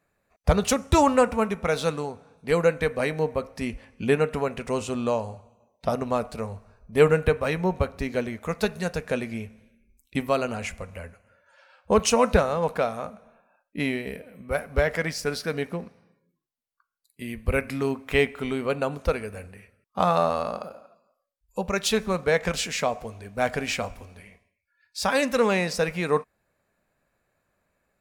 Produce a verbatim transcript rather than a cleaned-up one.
తన చుట్టూ ఉన్నటువంటి ప్రజలు దేవుడంటే భయము భక్తి లేనటువంటి రోజుల్లో తాను మాత్రం దేవుడంటే భయము భక్తి కలిగి కృతజ్ఞత కలిగి ఇవ్వాలని ఆశపడ్డాడు. ఓ చోట ఒక ఈ బే బేకరీస్ తెలుసు కదా మీకు, ఈ బ్రెడ్లు కేకులు ఇవన్నీ అమ్ముతారు కదండి. ఓ ప్రత్యేక బేకర్స్ షాప్ ఉంది, బేకరీ షాప్ ఉంది. సాయంత్రం అయ్యేసరికి రొట్టె